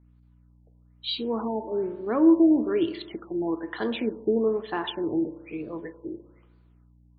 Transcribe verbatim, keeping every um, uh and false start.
She will have a roving brief to promote the country's booming fashion industry overseas.